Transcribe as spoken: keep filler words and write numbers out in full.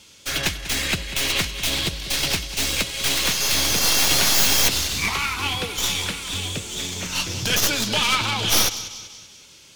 My house. This is my house.